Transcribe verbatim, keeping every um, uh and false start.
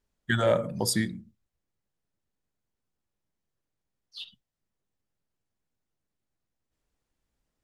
كده بسيط.